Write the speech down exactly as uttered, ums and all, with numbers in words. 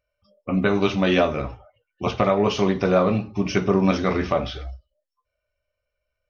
amb veu desmaiada. Les paraules se li tallaven, potser per una esgarrifança.